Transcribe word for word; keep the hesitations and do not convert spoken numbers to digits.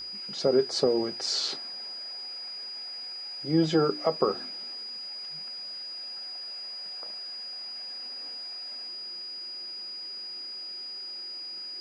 set it so it's user upper.